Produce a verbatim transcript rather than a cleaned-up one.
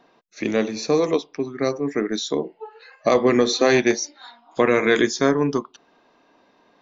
Finalizados los posgrados regresó a Buenos Aires para realizar un doctorado.